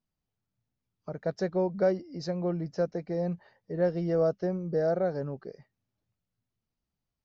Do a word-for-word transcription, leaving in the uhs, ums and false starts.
Markatzeko gai izango litzatekeen eragile baten beharra genuke.